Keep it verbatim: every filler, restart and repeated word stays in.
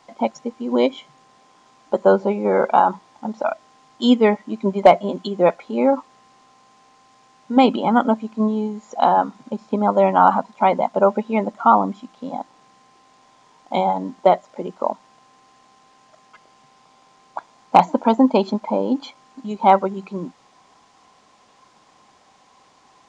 text if you wish. But those are your, um, I'm sorry, either, you can do that in either up here. Maybe, I don't know if you can use um, H T M L there or not, I'll have to try that. But over here in the columns you can. And that's pretty cool. That's the presentation page. You have where you can